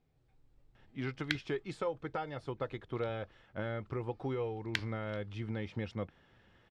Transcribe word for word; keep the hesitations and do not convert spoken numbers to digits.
I rzeczywiście, i są pytania, są takie, które e, prowokują różne dziwne i śmieszne